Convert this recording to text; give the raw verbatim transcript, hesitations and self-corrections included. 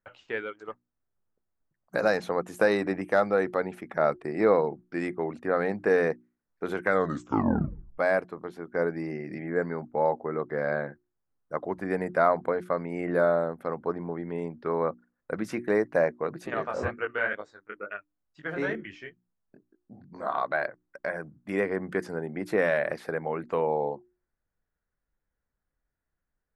a chiederglielo. Beh, dai, insomma, ti stai dedicando ai panificati. Io ti dico, ultimamente sto cercando di stare aperto per cercare di, di vivermi un po' quello che è la quotidianità, un po' in famiglia, fare un po' di movimento. La bicicletta, ecco, la Sì, ma fa bicicletta. sempre bene, fa sempre bene. Ti piace andare in Sì, bici? no, beh, eh, dire che mi piace andare in bici è essere molto